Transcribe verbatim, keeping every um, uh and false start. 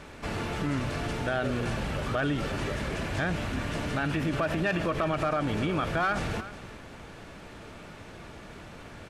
hmm, dan Bali. Eh? Nah, antisipasinya di Kota Mataram ini, maka